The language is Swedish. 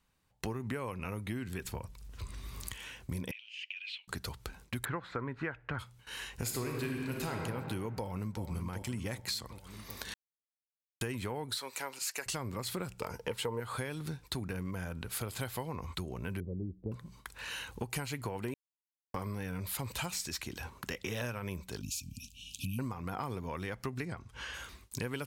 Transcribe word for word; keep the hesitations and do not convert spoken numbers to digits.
och björnar och gud vet vad. Min älskade Sockertopp, du krossar mitt hjärta. Jag står inte ut med tanken att du och barnen bor med Michael Jackson. Det är jag som kan, ska klandras för detta, eftersom jag själv tog det med för att träffa honom då när du var liten. Och kanske gav det. Han är en fantastisk kille. Det är han inte, Lisa. En man med allvarliga problem. Jag vill att